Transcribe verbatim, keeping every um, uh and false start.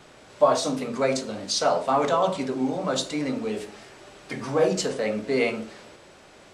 by something greater than itself. I would argue that we're almost dealing with the greater thing being